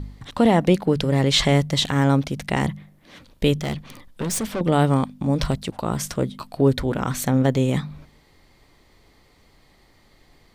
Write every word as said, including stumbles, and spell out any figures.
Korábbi kulturális helyettes államtitkár. Péter, összefoglalva mondhatjuk azt, hogy a kultúra a szenvedélye.